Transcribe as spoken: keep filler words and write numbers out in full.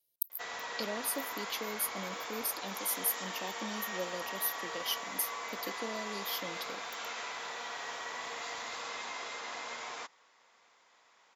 It also features an increased emphasis on Japanese religious traditions, particularly Shinto.